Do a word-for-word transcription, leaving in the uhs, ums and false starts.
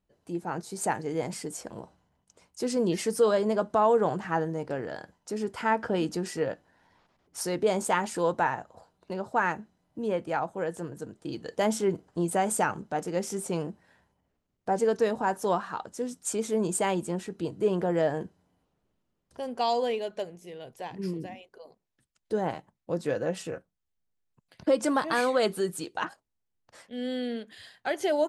地方去想这件事情了。就是你是作为那个包容他的那个人，就是他可以就是随便瞎说，把那个话灭掉或者怎么怎么地的，但是你在想把这个事情，把这个对话做好，就是其实你现在已经是比另一个人，更高的一个等级了，在处在嗯，一个，对，我觉得是可以这么安慰自己吧。嗯，而且我